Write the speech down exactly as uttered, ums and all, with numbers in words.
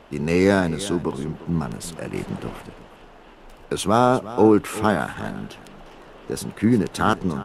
die Nähe eines so berühmten Mannes erleben durfte. Es war Old Firehand, dessen kühne Taten und